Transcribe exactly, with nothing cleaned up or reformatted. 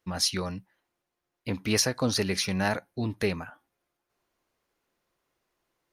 animación empieza con seleccionar un tema.